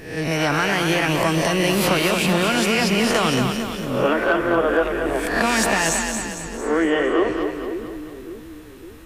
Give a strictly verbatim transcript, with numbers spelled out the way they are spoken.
Media Manager and Content de InfoJobs. Muy buenos días, Nilton. Hola, Carmen. ¿Cómo estás? Muy bien, ¿no?